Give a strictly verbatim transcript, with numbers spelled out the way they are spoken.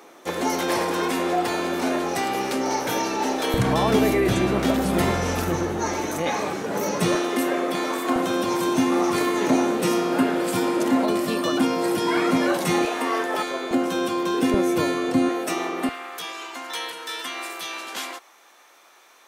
回るだけで十分だから、それね。大きい子だ。そうそう。